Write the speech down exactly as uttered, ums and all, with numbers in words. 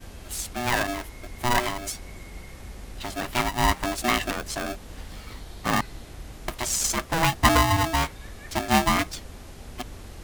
smelling of foreheads. Because we're kind of off on Smash Mode, so uh, have to separate them a little bit to do that.